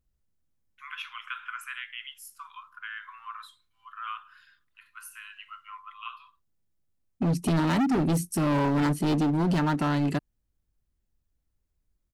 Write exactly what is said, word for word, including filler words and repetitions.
Tu invece qualche altra serie che hai visto, oltre Gomorra, Suburra e queste di cui abbiamo parlato? Ultimamente ho visto una serie T V chiamata Il